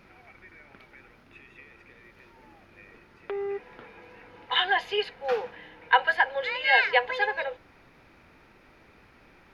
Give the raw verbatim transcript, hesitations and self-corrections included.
Hola, Cisco! Han passat molts dies i em pensava que no...